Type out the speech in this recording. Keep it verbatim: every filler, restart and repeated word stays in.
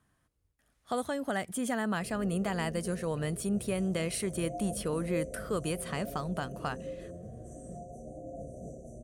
好的，欢迎回来。接下来马上为您带来的就是我们今天的世界地球日特别采访板块。